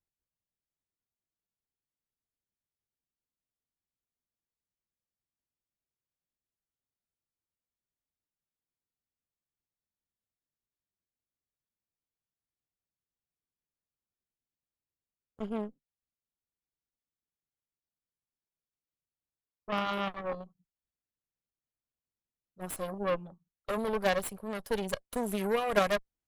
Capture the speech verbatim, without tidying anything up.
Uhum. Uau. Nossa, eu amo. Amo lugar assim com natureza. Tu viu a aurora